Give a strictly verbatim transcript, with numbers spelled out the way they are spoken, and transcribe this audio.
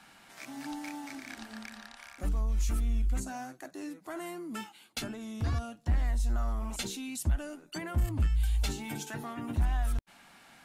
Purple tree, plus I got this brown in me. Curly yellow dancing on me, so she smell the green on me. And she straight from Cali.